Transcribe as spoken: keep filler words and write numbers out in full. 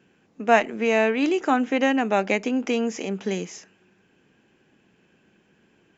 but we're really confident about getting things in place